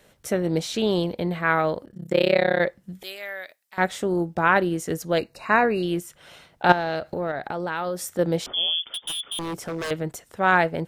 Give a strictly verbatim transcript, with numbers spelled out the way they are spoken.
to the machine, and how their their actual bodies is what carries uh, or allows the machine to live and to thrive. And